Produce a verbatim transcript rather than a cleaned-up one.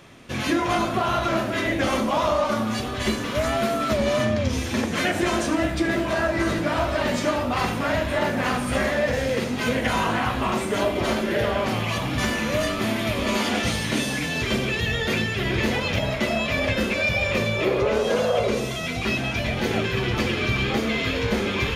You won't bother me no more. If you're drinking, well, you know that you're my friend, and now say, think I'll have my scope with you.